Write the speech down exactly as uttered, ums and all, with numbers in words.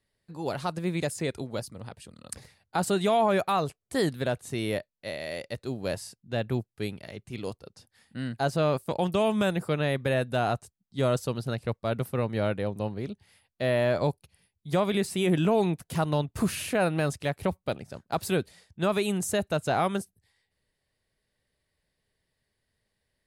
går. Hade vi velat se ett O S med de här personerna då? Alltså jag har ju alltid velat se eh, ett O S där doping är tillåtet. Mm. Alltså för om de människorna är beredda att göra så med sina kroppar, då får de göra det om de vill. Eh, och jag vill ju se hur långt kan någon pusha den mänskliga kroppen liksom. Absolut. Nu har vi insett att så här, ja men